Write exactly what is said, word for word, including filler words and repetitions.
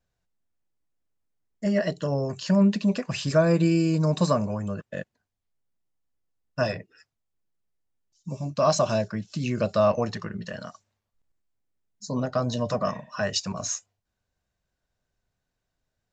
いや、えっと、基本的に結構日帰りの登山が多いので、はい。もう本当朝早く行って夕方降りてくるみたいな、そんな感じの登山を、はい、してます。